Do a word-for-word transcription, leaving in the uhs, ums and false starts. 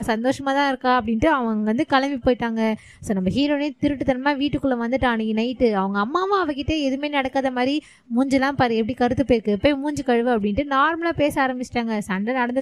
சந்தோஷமாக தான் இருக்கா அப்படின்ட்டு அவங்க வந்து கிளம்பி போயிட்டாங்க. ஸோ நம்ம ஹீரோனே திருட்டுத்தனமாக வீட்டுக்குள்ளே வந்துட்டு அன்றைக்கி நைட்டு அவங்க அம்மாவும் அவகிட்டே எதுவுமே நடக்காத மாதிரி மூஞ்செல்லாம் பாரு எப்படி கருத்து போயிருக்கு போய் மூஞ்சி கழுவு அப்படின்ட்டு நார்மலாக பேச ஆரம்பிச்சிட்டாங்க. சண்டை நடந்து